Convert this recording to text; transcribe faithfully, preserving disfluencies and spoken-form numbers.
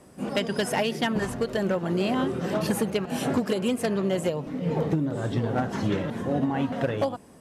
Pentru că aici ne-am născut în România și suntem cu credință în Dumnezeu. Tânăra generație o mai preia.